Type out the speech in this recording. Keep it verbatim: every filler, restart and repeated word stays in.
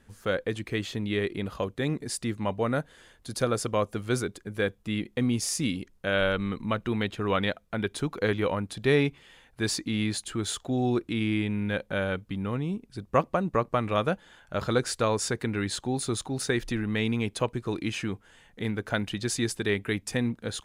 For education year in Gauteng, Steve Mabona, to tell us about the visit that the M E C, um, Matume Cherwane, undertook earlier on today. This is to a school in uh, Benoni, is it Brakpan? Brakpan rather, a Gelukstyle Secondary School. So school safety remaining a topical issue in the country. Just yesterday, a grade ten uh, school